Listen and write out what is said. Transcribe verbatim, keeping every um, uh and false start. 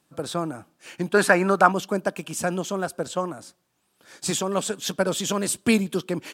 persona. Entonces ahí nos damos cuenta que quizás no son las personas, si son los, pero si son espíritus que